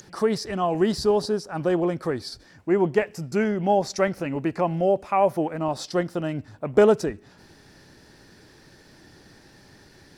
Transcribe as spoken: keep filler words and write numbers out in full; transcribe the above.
Increase in our resources and they will increase. We will get to do more strengthening. We'll become more powerful in our strengthening ability.